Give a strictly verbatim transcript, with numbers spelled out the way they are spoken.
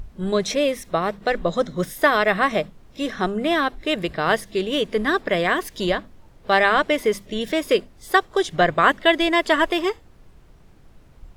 मुझे इस बात पर बहुत गुस्सा आ रहा है कि हमने आपके विकास के लिए इतना प्रयास किया, पर आप इस इस्तीफे से सब कुछ बर्बाद कर देना चाहते हैं।